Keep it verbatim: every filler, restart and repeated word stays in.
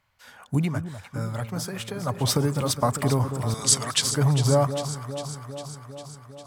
Uvidíme. Vraťme se ještě naposledy teda zpátky do Severočeského muzea.